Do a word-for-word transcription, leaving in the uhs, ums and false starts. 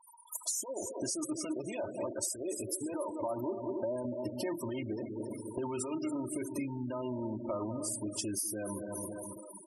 So, this is the printer here. Like I say, it's made out of plywood. Um, it came from eBay. It was one hundred fifty-nine pounds, which is um,